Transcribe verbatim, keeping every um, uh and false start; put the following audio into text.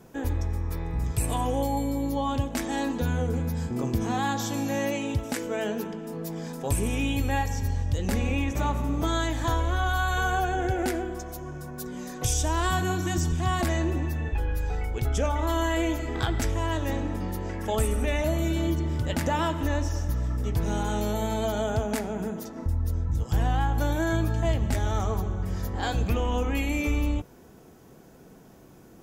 Oh, what a tender, compassionate friend, for he met the needs of my heart. Shadows dispelling with joy I'm telling, for he made the darkness depart. So heaven came down and glory